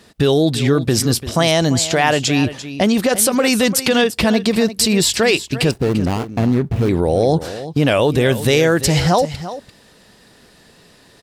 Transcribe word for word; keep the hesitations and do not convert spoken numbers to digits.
build your business plan and strategy, and you've got somebody that's going to kind of give it to you straight because they're not on your payroll. You know, they're there to help.